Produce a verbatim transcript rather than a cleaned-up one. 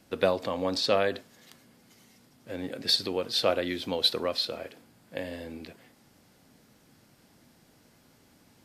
the belt on one side, and this is the side I use most, the rough side. And